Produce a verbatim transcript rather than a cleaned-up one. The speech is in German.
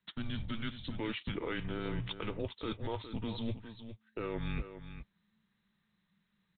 wenn, wenn du jetzt zum Beispiel eine, eine Hochzeit machst oder so, ähm,